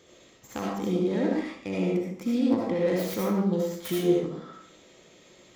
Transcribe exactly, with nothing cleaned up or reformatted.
South India, and the theme of the restaurant was jail.